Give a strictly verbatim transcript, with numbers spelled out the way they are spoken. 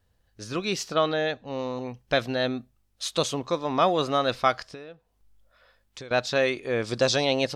Z drugiej strony pewne stosunkowo mało znane fakty, czy raczej wydarzenia nieco